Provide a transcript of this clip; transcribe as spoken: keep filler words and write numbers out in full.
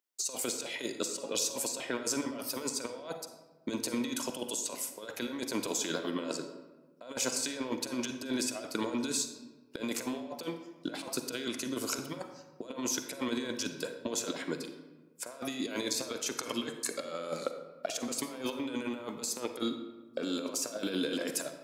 الصرف الصحي الصرف الصحي نازلني بعد ثمان سنوات من تمديد خطوط الصرف، ولكن لم يتم توصيلها بالمنازل. أنا شخصيا ممتن جدا لسعادة المهندس، لأني كمواطن لاحظت التغيير الكبير في الخدمة، وأنا من سكان مدينة جدة موسى الأحمدي. فهذه يعني رسالة شكر لك، عشان بس ما يظن أننا بس ننقل الرسائل العتاب.